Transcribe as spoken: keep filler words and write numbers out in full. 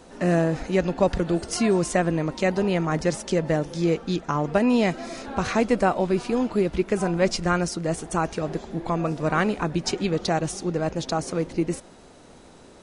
jednu koprodukciju Severne Makedonije, Mađarske, Belgije i Albanije. Pa hajde da ovaj film koji je prikazan već danas u deset sati ovde u Kombank dvorani, a bit će i večeras u devetnaest časova i trideset